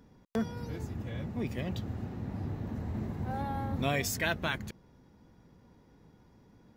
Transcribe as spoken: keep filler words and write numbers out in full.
Yes, you can. No, you can't. Uh, nice, scat back.